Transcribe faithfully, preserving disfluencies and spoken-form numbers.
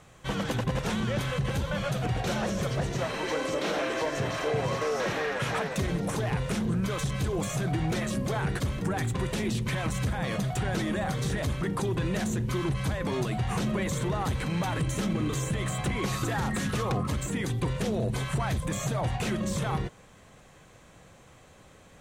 Exploitation conspire, turn it out, check, record the NASA group family. Race like 마리tim은 너 sixteen, that's yo, save the four, five the self, cute chop.